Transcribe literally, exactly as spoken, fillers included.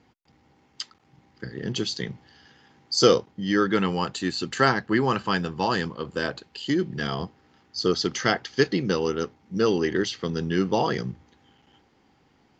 Very interesting. So you're going to want to subtract. We want to find the volume of that cube now. So subtract fifty milliliters from the new volume.